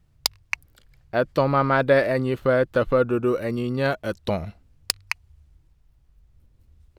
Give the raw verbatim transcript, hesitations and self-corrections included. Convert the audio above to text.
Etɔ mama ɖe enyi ƒe teƒe ɖoɖo enyi nye etɔ̃.